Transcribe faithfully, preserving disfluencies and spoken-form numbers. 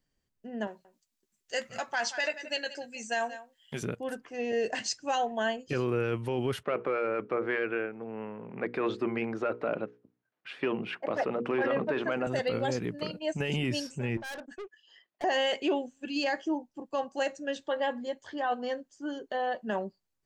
Não. Opá, espera que dê na televisão. Exato. Porque acho que vale mais. Ele, vou, vou esperar para, para ver num, naqueles domingos à tarde. Os filmes que passam é, na televisão, olha, não tens mais nada sério, para ver. Nem, nem, nem isso, nem isso. Tarde, uh, eu veria aquilo por completo, mas pagar bilhete realmente, uh, não.